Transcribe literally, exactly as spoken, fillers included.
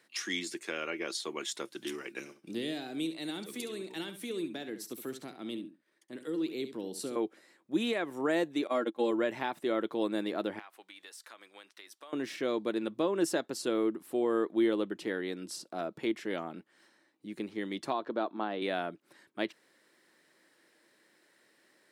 trees to cut. I got so much stuff to do right now. Yeah, I mean, and I'm feeling and I'm feeling better. It's the first time. I mean, in early April. So we have read the article, or read half the article, and then the other half will be this coming Wednesday's bonus show. But in the bonus episode for We Are Libertarians uh, Patreon, you can hear me talk about my uh, my.